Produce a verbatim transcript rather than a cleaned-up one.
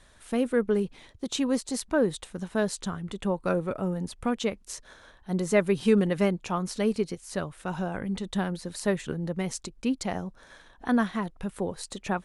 favourably that she was disposed for the first time to talk over Owen's projects, and as every human event translated itself for her into terms of social and domestic detail, Anna had perforce to travel